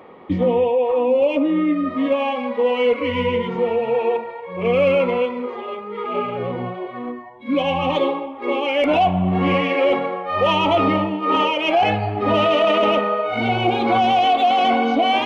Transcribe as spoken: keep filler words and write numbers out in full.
Yo rimpiango e riso e menzogniero, la donna è nobile, quasi una lente, muta del cielo.